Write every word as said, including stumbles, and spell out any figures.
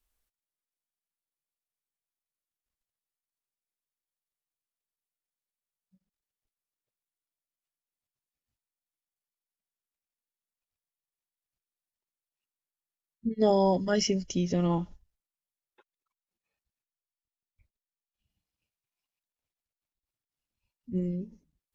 No, mai sentito, no. Mm.